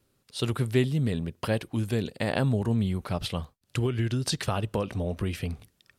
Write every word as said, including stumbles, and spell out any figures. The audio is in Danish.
så du kan vælge mellem et bredt udvalg af Amoto Mio-kapsler. Du har lyttet til Kvartibolt Morgenbriefing.